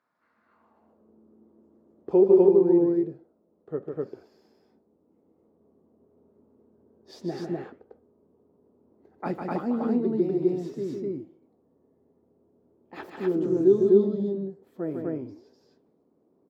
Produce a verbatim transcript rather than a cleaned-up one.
Polaroid purpose. Snap. Snap. I, I finally began to see, after a million frames,